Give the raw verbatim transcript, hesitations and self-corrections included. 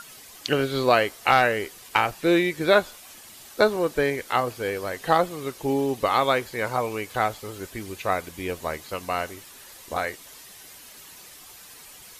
And it's just like, alright, I feel you, because that's, that's one thing I would say. Like, costumes are cool, but I like seeing Halloween costumes that people try to be of, like, somebody. Like,